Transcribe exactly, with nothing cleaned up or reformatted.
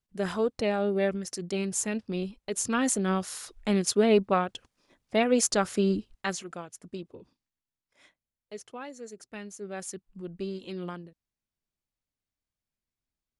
The hotel where Mister Dane sent me, it's nice enough in its way, but very stuffy as regards the people. It's twice as expensive as it would be in London.